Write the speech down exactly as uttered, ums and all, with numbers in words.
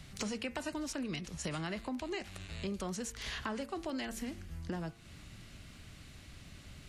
Entonces, ¿qué pasa con los alimentos? Se van a descomponer. Entonces, al descomponerse, la bacteria